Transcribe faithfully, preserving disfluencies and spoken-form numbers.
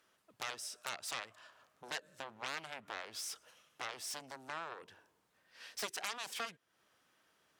boast, uh, sorry, let the one who boasts boast in the Lord. See, it's only through